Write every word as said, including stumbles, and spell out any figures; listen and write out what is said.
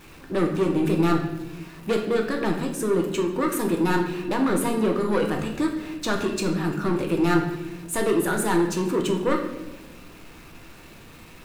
đầu tiên đến Việt Nam. Việc đưa các đoàn khách du lịch Trung Quốc sang Việt Nam đã mở ra nhiều cơ hội và thách thức cho thị trường hàng không tại Việt Nam. Xác định rõ ràng chính phủ Trung Quốc